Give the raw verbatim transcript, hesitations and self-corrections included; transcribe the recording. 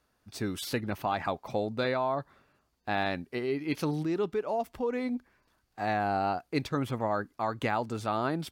to signify how cold they are. And it, it's a little bit off-putting uh, in terms of our, our gal designs,